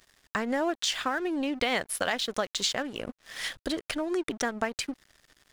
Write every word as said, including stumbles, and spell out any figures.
I know a charming new dance that I should like to show you, but it can only be done by two